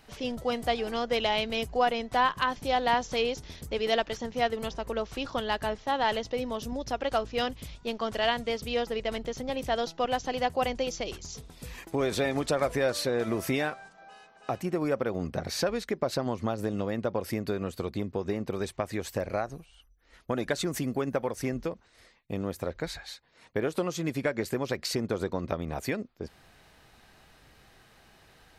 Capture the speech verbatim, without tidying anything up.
cincuenta y uno de la eme cuarenta hacia las seis debido a la presencia de un obstáculo fijo en la calzada. Les pedimos mucha precaución y encontrarán desvíos debidamente señalizados por la salida cuarenta y seis. Pues eh, muchas gracias, eh, Lucía. A ti te voy a preguntar, ¿sabes que pasamos más del noventa por ciento de nuestro tiempo dentro de espacios cerrados? Bueno, y casi un cincuenta por ciento en nuestras casas. Pero esto no significa que estemos exentos de contaminación.